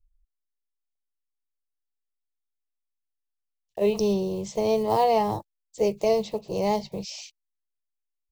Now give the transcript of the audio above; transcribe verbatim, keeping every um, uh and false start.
Öyle senin var ya zevklerin çok iğrençmiş.